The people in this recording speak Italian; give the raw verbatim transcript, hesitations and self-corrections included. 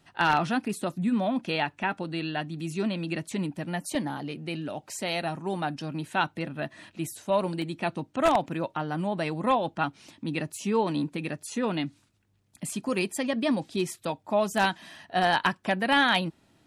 a Jean-Christophe Dumont, che è a capo della divisione migrazione internazionale dell'O C S E. Era a Roma giorni fa per l'Isforum dedicato proprio alla nuova Europa, migrazione, integrazione, sicurezza. Gli abbiamo chiesto cosa eh, accadrà in